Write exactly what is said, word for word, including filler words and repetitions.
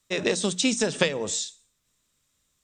de esos chistes feos.